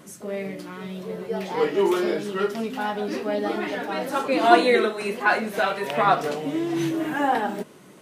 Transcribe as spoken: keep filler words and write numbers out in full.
Square nine, and then you add you get twenty-five, and you square that, and you get five. Talking all year, Louise, how you solve this problem. Uh,